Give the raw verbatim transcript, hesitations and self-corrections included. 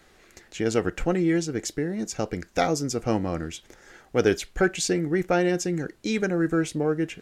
She has over twenty years of experience helping thousands of homeowners. Whether it's purchasing, refinancing, or even a reverse mortgage,